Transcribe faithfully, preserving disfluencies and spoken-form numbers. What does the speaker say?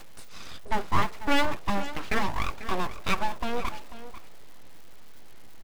The backbone is the heroine, and it's everything